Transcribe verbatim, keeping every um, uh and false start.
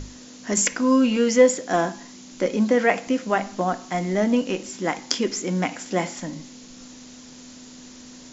Her school uses a the interactive whiteboard and learning aids like cubes in maths lesson.